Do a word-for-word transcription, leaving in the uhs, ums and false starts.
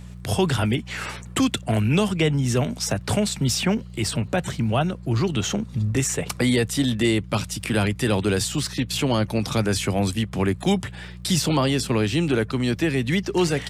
programmée, tout en organisant sa transmission et son patrimoine au jour de son décès. Y a-t-il des particularités lors de la souscription à un contrat d'assurance vie pour les couples qui sont mariés sur le régime de la communauté réduite aux acquis ?